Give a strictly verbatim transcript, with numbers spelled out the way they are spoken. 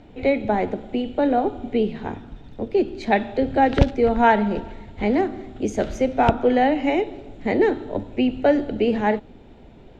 by the people of Bihar. Okay, Chhath का जो त्योहार है है ना, ये सबसे पॉपुलर है है ना, और पीपल बिहार